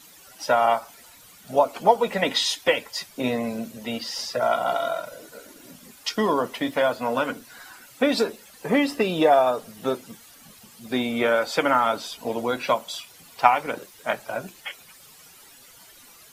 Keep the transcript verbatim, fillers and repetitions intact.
uh, what what we can expect in this uh, tour of two thousand eleven. Who's it? Who's the uh, the the uh, seminars or the workshops targeted at, David?